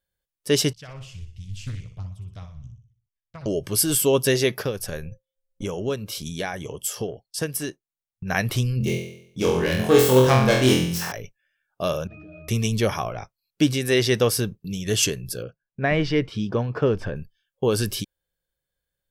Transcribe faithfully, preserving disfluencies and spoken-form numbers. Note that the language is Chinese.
这些教学的确有帮助到你。但我不是说这些课程有问题呀、有错，甚至难听点，有人会说他们在练理财，呃，听听就好啦。毕竟这些都是你的选择。那一些提供课程或者是提